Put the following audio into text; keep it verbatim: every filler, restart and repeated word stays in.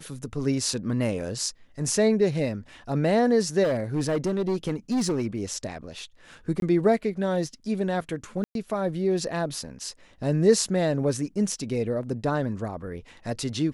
of the police at Menaios and saying to him, "A man is there whose identity can easily be established, who can be recognized even after twenty-five years' absence, and this man was the instigator of the diamond robbery at Tijuca."